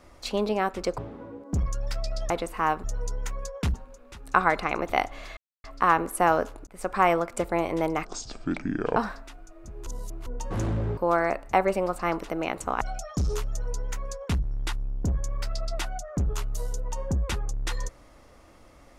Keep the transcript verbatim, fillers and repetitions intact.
changing out the decor, I just have a hard time with it. Um, so this will probably look different in the next video. Oh. Or every single time with the mantle.